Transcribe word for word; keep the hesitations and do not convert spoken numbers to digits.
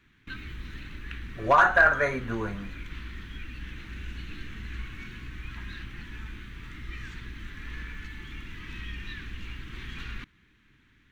What are they doing?